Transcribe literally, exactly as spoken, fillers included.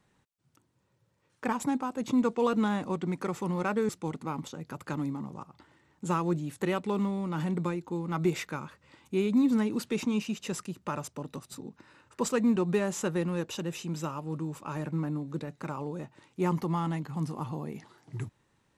Krásné páteční dopoledne, od mikrofonu Radio Sport vám přeje Katka Neumannová. Závodí v triatlonu, na handbajku, na běžkách. Je jedním z nejúspěšnějších českých parasportovců. V poslední době se věnuje především závodu v Ironmanu, kde králuje. Jan Tománek, Honzo, ahoj.